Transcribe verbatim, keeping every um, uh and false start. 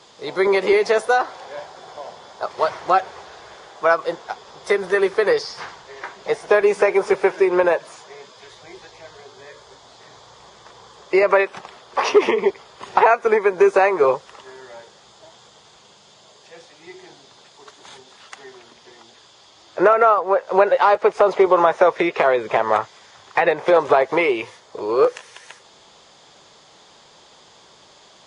Are you bringing it here, Chester? Yeah. Uh, what? What? But I'm in, uh, Tim's nearly finished. It's thirty seconds to fifteen minutes. Just leave the camera there. Yeah, but it I have to leave it this angle. You're right. Chester, you can put the sunscreen on. No, no. When, when I put sunscreen on myself, he carries the camera, and then films like me. Whoop.